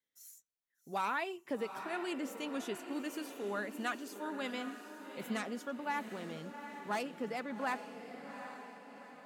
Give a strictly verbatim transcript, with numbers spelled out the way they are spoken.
Why? Because it clearly distinguishes who this is for. It's not just for women. It's not just for black women, right? Because every black